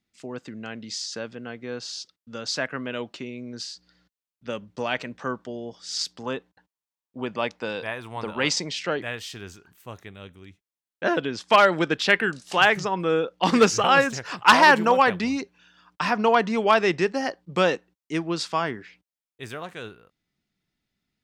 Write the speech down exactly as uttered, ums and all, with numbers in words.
ninety-four through ninety-seven, I guess. The Sacramento Kings, the black and purple split with like the that is one the racing uh, stripe. That shit is fucking ugly. That is fire with the checkered flags on the on the sides. I had no idea. I have no idea why they did that, but it was fire. Is there like a